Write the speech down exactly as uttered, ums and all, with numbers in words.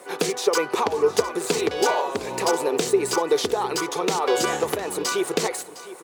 Featuring Paulo Doppel sieben. Tausend M Cs wollen das starten wie Tornados. Doch Fans im tiefe Text